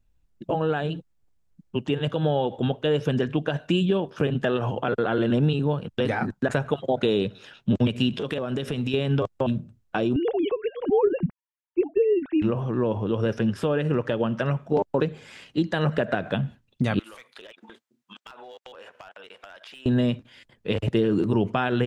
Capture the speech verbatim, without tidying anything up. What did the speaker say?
online, tú tienes como, como que defender tu castillo frente al, al, al enemigo. Entonces, Ya. lanzas como que muñequitos que van defendiendo. Hay los, los, los defensores, los que aguantan los golpes, y están los que atacan. Ya. Y los que hay magos, espada- espadachines, este, grupales.